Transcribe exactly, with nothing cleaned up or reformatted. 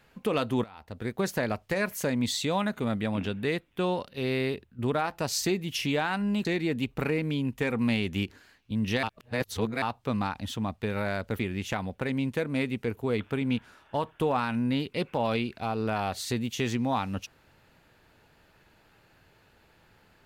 La durata, perché questa è la terza emissione, come abbiamo già detto, e durata sedici anni, serie di premi intermedi, in genere terzo grap, ma insomma per, per dire, diciamo premi intermedi, per cui ai primi otto anni e poi al sedicesimo anno